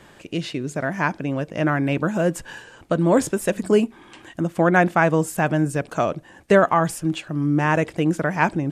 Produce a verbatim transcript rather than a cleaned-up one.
issues that are happening within our neighborhoods, but more specifically in the four nine five oh seven zip code. There are some traumatic things that are happening.